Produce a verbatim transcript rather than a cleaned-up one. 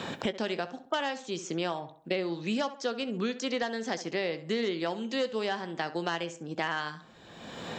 배터리가 폭발할 수 있으며 매우 위협적인 물질이라는 사실을 늘 염두에 둬야 한다고 말했습니다.